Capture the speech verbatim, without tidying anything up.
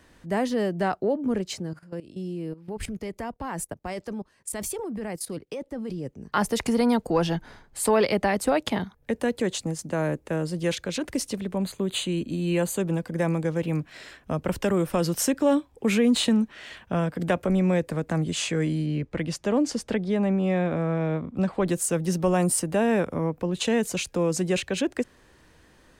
даже до обморочных, и, в общем-то, это опасно. Поэтому совсем убирать соль – это вредно. А с точки зрения кожи, соль – это отеки? Это отечность, да, это задержка жидкости в любом случае, и особенно, когда мы говорим про вторую фазу цикла у женщин, когда помимо этого там еще и прогестерон с эстрогенами находится в дисбалансе, да, получается, что задержка жидкости